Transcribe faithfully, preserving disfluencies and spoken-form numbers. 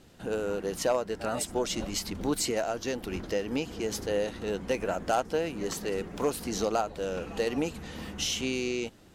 Rețeaua de transport și distribuție a agentului termic este degradată, este prost izolată termic și